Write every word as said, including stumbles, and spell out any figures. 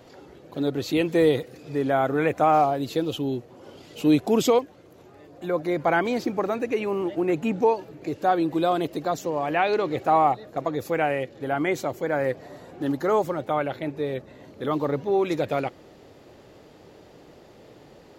Cuando el presidente de la rural estaba diciendo su, su discurso, lo que para mí es importante es que hay un, un equipo que está vinculado en este caso al agro, que estaba capaz que fuera de, de la mesa, fuera de, del micrófono, estaba la gente del Banco República, estaba la